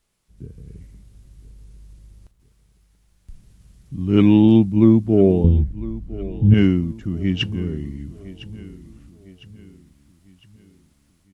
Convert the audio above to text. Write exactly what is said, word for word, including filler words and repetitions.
day. Little blue boy, new to his grave.